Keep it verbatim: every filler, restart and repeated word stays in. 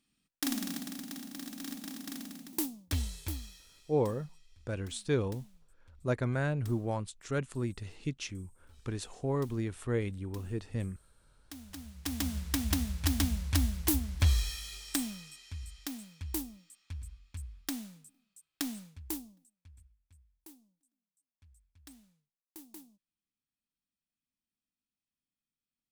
Or, better still, like a man who wants dreadfully to hit you but is horribly afraid you will hit him.